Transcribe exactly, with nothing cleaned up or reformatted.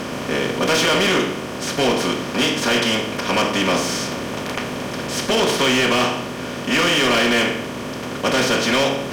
えー、私が見るスポーツに最近ハマっています。スポーツといえばいよいよ来年私たちの